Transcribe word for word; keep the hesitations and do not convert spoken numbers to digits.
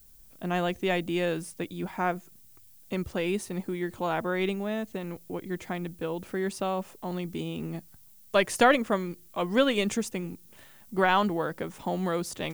And I like the ideas that you have in place and who you're collaborating with and what you're trying to build for yourself, only being like starting from a really interesting groundwork of home roasting